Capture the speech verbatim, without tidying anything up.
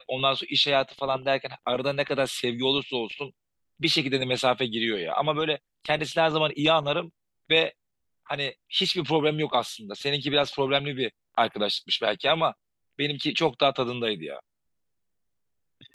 ondan sonra iş hayatı falan derken arada ne kadar sevgi olursa olsun bir şekilde de mesafe giriyor ya. Ama böyle kendisini her zaman iyi anlarım ve hani hiçbir problem yok aslında. Seninki biraz problemli bir arkadaşlıkmış belki ama benimki çok daha tadındaydı ya.